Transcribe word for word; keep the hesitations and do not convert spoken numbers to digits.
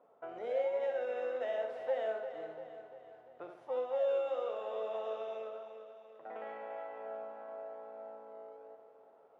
Never have felt it before.